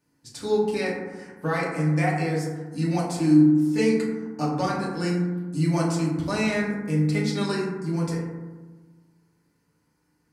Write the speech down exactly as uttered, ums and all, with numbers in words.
toolkit, right? And that is, you want to think abundantly, you want to plan intentionally, you want to